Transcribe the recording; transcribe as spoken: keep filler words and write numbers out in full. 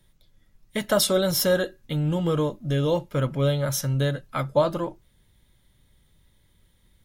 Estas suelen ser en número de dos pero pueden ascender a cuatro.